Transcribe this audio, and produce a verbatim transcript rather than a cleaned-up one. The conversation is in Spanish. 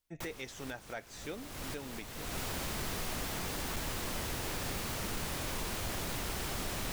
es una fracción de un bit.